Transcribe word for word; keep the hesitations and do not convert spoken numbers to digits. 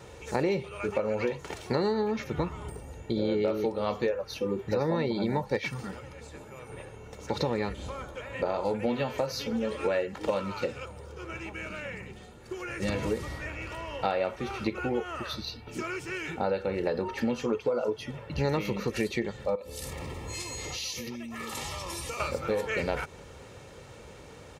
Allez, je peux pas longer. Non, non, non, je peux pas. Il euh, bah, faut grimper alors sur le plafond. Vraiment, il, il m'empêche. Hein. Pourtant, regarde. Bah, rebondis en face sur moi. Ouais, oh, nickel. Bien joué. Ah, et en plus, tu découvres où se situe. Ah, d'accord, il est là. Donc, tu montes sur le toit là au-dessus. Non, non, faut, une... faut que je les tue là. Hop. Après, il y en a.